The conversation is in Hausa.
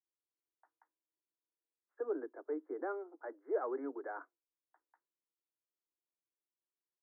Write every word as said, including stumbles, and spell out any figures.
Zubin littattafai kenan ajiye a wuri guda.